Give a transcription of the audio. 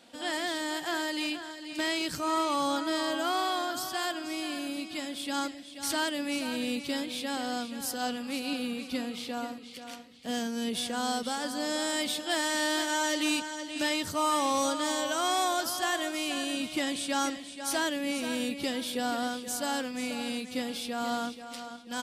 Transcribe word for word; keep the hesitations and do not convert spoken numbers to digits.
علی میخانه را سر می کشم سر می کشم سر می کشم امشب از عشق علی میخانه را سر می کشم سر می کشم سر می کشم